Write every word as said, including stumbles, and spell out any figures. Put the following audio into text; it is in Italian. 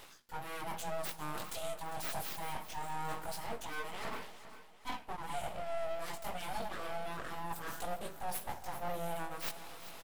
aveva giusto tipo questo effetto, cose del genere, e poi un'altra prima del anno aveva fatto un piccolo spettacolino